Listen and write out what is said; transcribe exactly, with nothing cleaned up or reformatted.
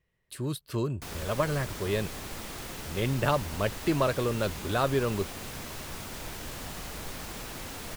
చూస్తూ నిలబడలేకపోయాను. నిండా మట్టి మరకలున్న గులాబీ రంగు